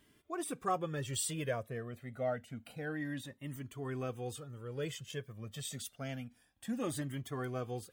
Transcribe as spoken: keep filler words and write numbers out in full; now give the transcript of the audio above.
What is the problem as you see it out there with regard to carriers and inventory levels and the relationship of logistics planning to those inventory levels